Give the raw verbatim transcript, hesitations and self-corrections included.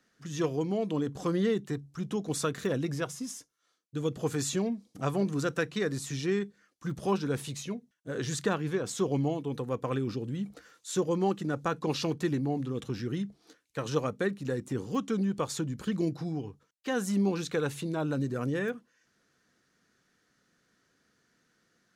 plusieurs romans dont les premiers étaient plutôt consacrés à l'exercice de votre profession avant de vous attaquer à des sujets plus proches de la fiction, jusqu'à arriver à ce roman dont on va parler aujourd'hui, ce roman qui n'a pas qu'enchanté les membres de notre jury, car je rappelle qu'il a été retenu par ceux du prix Goncourt quasiment jusqu'à la finale l'année dernière.